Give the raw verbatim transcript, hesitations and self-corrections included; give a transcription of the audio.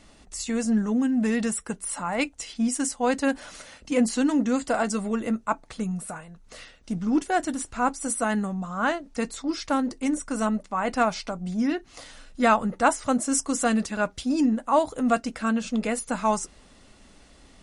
Lungenbildes gezeigt, hieß es heute. Die Entzündung dürfte also wohl im Abklingen sein. Die Blutwerte des Papstes seien normal, der Zustand insgesamt weiter stabil. Ja, und dass Franziskus seine Therapien auch im Vatikanischen Gästehaus